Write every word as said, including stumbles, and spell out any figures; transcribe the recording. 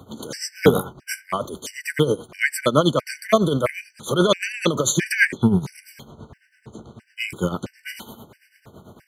あて、何か掴んでんだ。それがのかしら。うん。が